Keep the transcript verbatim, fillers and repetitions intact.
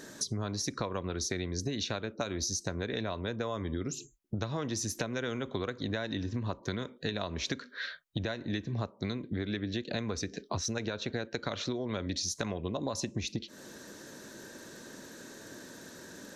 Mühendislik kavramları serimizde işaretler ve sistemleri ele almaya devam ediyoruz. Daha önce sistemlere örnek olarak ideal iletim hattını ele almıştık. İdeal iletim hattının verilebilecek en basit, aslında gerçek hayatta karşılığı olmayan bir sistem olduğundan bahsetmiştik.